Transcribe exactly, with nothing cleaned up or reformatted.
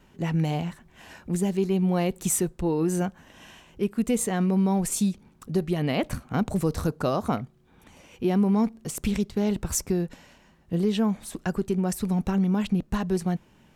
la mer. Vous avez les mouettes qui se posent. Écoutez, c'est un moment aussi de bien-être hein, pour votre corps et un moment spirituel parce que les gens à côté de moi souvent parlent, mais moi je n'ai pas besoin